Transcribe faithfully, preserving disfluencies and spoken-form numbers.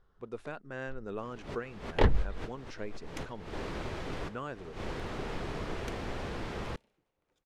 But the fat man and the large brain man have one trait in common. Neither of them